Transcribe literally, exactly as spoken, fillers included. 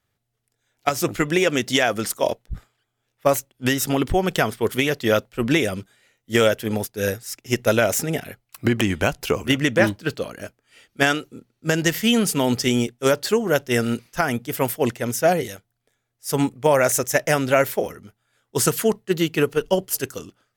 Alltså problem är ett djävulskap. Fast vi som håller på med kampsport vet ju att problem gör att vi måste hitta lösningar. Vi blir ju bättre av det. Vi blir bättre mm. av det. Men, men det finns någonting, och jag tror att det är en tanke från Folkhem-Sverige som bara så att säga ändrar form. Och så fort det dyker upp ett obstacle